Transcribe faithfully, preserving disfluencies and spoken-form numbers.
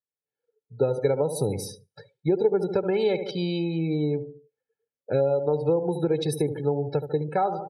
das gravações. E outra coisa também é que uh, nós vamos, durante esse tempo que não está ficando em casa,